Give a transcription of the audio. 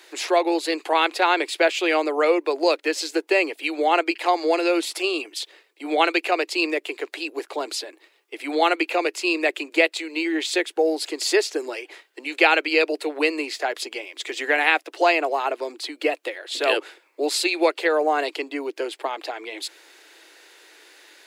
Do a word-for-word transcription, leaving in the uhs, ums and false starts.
struggles in primetime, especially on the road. But look, this is the thing. If you want to become one of those teams, if you want to become a team that can compete with Clemson, if you want to become a team that can get you near your six bowls consistently, then you've got to be able to win these types of games because you're going to have to play in a lot of them to get there. So yep. We'll see what Carolina can do with those primetime games.